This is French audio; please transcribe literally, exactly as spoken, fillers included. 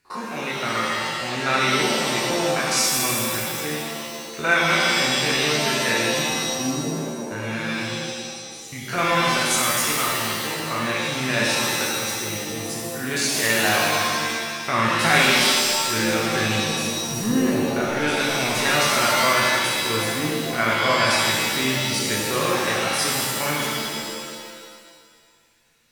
Quand on est dans, on est dans les hauts, on n'est pas au maximum. C'est clairement une période de ta vie où euh, tu commences à te sentir dans ton tour en accumulation de ta prospérité. C'est plus qu'elle a en quête de l'obtenir. Tu as plus de confiance par rapport à ce que tu produis, par rapport à ce que tu fais, ce que tu as, et à partir du point